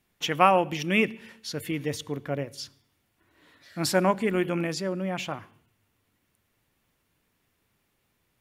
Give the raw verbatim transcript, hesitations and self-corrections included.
ceva obișnuit să fii descurcăreț. Însă în ochii lui Dumnezeu nu e așa.